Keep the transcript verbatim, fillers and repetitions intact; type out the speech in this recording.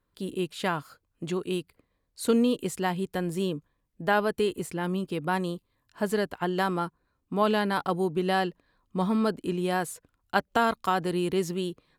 کی ایک شاخ جو ایک سنی اصلاحی تنظیم دعوت اسلامی کے بانی حضرت علامہ مولانا ابو بلال محمد الیاس عطار قادری رضوی